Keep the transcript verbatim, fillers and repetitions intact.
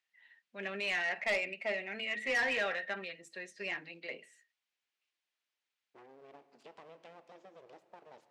una unidad académica de una universidad y ahora también estoy estudiando inglés. Yo también tengo clases de inglés por la